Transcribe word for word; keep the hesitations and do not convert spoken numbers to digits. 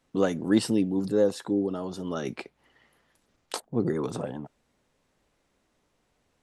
like recently moved to that school when I was in like what grade was I in?